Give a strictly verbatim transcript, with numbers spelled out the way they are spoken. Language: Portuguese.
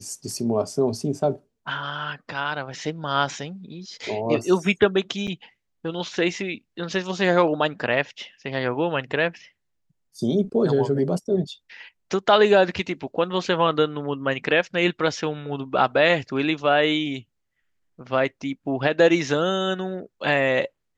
de simulação, assim, sabe? Ah, cara, vai ser massa, hein? Ixi. Eu, eu vi Nossa. também que. Eu não sei se. Eu não sei se você já jogou Minecraft. Você já jogou Minecraft? Sim, pô, já Alguma joguei vez? bastante. Tu tá ligado que, tipo, quando você vai andando no mundo Minecraft, né? Ele pra ser um mundo aberto, ele vai. Vai, tipo, renderizando. É,